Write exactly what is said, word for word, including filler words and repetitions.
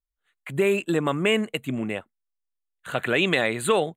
כדי לממן את אימוניה. חקלאים מהאזור